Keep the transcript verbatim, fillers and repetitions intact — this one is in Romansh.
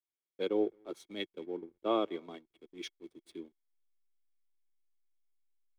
però as metta voluntariamaing a disposiziun.